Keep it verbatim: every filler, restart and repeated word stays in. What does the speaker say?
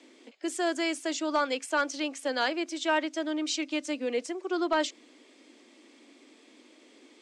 Kısağda Estaş olan Eksantrenk Sanayi ve Ticaret Anonim Şirketi Yönetim Kurulu Başkanı